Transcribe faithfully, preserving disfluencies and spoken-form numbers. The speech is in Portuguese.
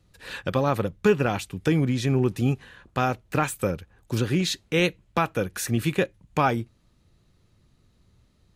A palavra padrasto tem origem no latim patraster, cuja raiz é pater, que significa pai.